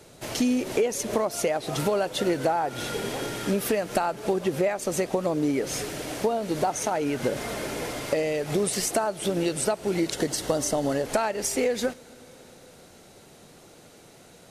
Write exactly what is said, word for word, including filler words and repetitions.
que esse processo de volatilidade enfrentado por diversas economias, quando da saída é, dos Estados Unidos da política de expansão monetária, seja